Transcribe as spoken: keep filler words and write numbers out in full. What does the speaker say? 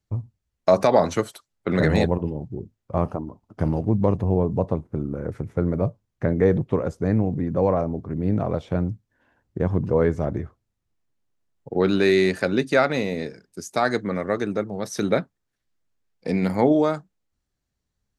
اه طبعا شفته، فيلم كان هو جميل. برضو موجود. اه كان كان موجود برضو، هو البطل في ال- في الفيلم ده. كان جاي دكتور اسنان وبيدور على مجرمين علشان ياخد جوائز عليهم. واللي يخليك يعني تستعجب من الراجل ده، الممثل ده، ان هو